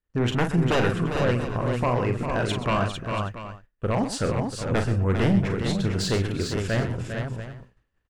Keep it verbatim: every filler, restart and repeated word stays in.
There was nothing better for playing upon the folly of the passer-by, but also nothing more dangerous to the safety of the family.